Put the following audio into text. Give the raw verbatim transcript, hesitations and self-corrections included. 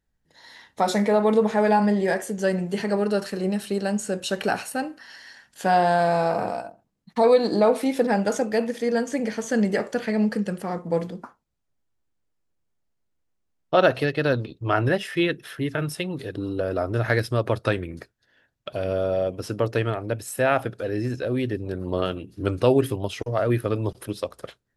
فعشان كده برضو بحاول اعمل يو اكس ديزايننج، دي حاجه برضو هتخليني فريلانس بشكل احسن. ف حاول لو في في الهندسه بجد فريلانسنج، حاسه ان دي اكتر حاجه ممكن تنفعك برضو. اه لا، كده كده ما عندناش في فريلانسنج، اللي عندنا حاجه اسمها بارت تايمنج. آه بس البارت تايمنج عندنا بالساعه، فبيبقى لذيذ قوي لان الم- بنطول في المشروع قوي، فنضمن فلوس اكتر.